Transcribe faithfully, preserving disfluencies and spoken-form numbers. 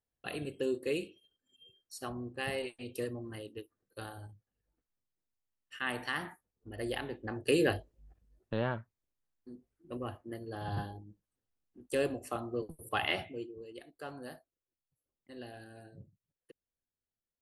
bảy mươi tư ký. Xong cái chơi môn này được uh, hai tháng mà đã giảm được năm ký rồi. Thế à? Đúng rồi, nên là chơi một phần vừa khỏe vừa giảm cân nữa, nên là